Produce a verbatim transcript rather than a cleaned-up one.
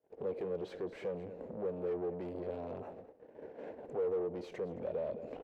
link in the description when they will be, uh, where they will be streaming that at.